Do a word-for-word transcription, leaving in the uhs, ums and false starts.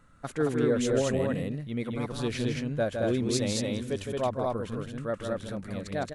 After, After we are sworn in, in, you make a proposition that William Sain is fit for the proper person to represent the company as captain.